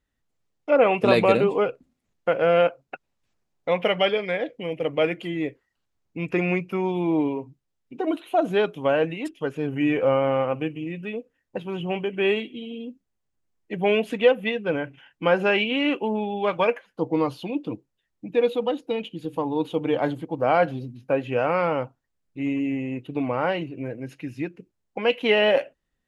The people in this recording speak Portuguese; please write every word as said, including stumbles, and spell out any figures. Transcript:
Cara, é um Ela é grande? trabalho. É, é, é um trabalho honesto, é um trabalho que não tem muito. Não tem muito o que fazer. Tu vai ali, tu vai servir a, a bebida e as pessoas vão beber e, e vão seguir a vida, né? Mas aí, o, agora que você tocou no assunto, me interessou bastante que você falou sobre as dificuldades de estagiar e tudo mais, né, nesse quesito. Como é que é?